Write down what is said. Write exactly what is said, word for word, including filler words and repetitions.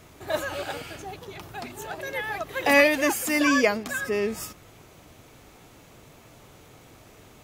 Oh, the silly youngsters.